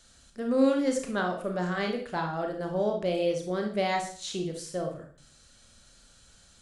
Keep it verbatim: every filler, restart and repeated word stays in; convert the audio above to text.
The moon has come out from behind a cloud, and the whole bay is one vast sheet of silver.